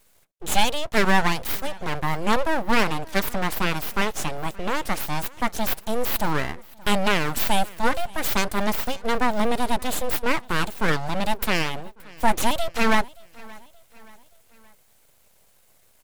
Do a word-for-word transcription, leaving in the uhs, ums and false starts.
J D Power ranks Sleep Number number one in customer satisfaction with mattresses purchased in-store. And now, save forty percent on the Sleep Number limited edition smart bed for a limited time. For J D Power...